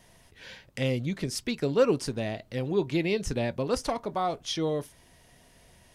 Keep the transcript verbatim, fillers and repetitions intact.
And you can speak a little to that, and we'll get into that. But let's talk about your